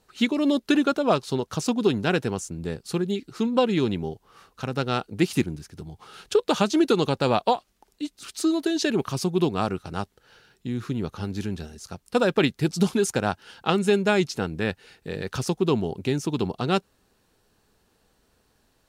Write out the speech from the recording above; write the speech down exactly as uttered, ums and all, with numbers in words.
日頃乗ってる方はその加速度に慣れてますんで、それに踏ん張るようにも体ができてるんですけども、ちょっと初めての方はあ普通の電車よりも加速度があるかなというふうには感じるんじゃないですか。ただやっぱり鉄道ですから安全第一なんで、えー、加速度も減速度も上がって